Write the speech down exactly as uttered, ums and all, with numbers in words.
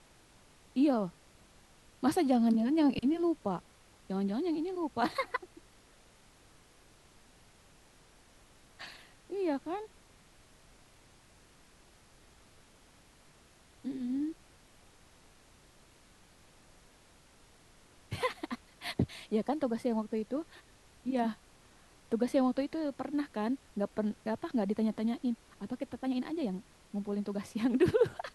Iya, masa jangan-jangan yang ini lupa? Jangan-jangan yang ini lupa. Iya kan? Mm-mm. Ya kan tugas yang waktu itu, iya tugas yang waktu itu pernah kan? Nggak per, nggak apa nggak ditanya-tanyain. Apa kita tanyain aja yang ngumpulin tugas siang dulu?